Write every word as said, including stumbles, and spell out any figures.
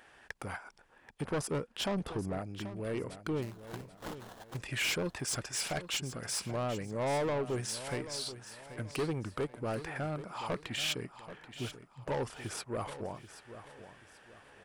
that it was a gentlemanly way of doing, and he showed his satisfaction by smiling all over his face and giving the big white hand a hearty shake with both his rough ones.